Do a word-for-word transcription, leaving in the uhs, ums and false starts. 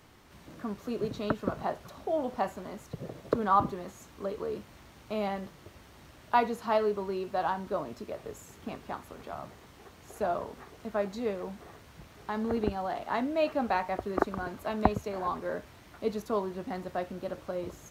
completely changed from a pe- total pessimist to an optimist lately, and I just highly believe that I'm going to get this camp counselor job. So if I do, I'm leaving L A. I may come back after the two months. I may stay longer. It just totally depends if I can get a place